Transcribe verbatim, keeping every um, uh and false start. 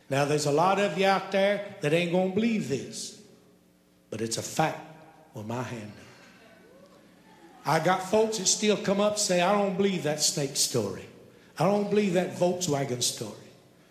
Now, there's a lot of you out there that ain't going to believe this, but it's a fact with my hand. I got folks that still come up and say, I don't believe that snake story. I don't believe that Volkswagen story.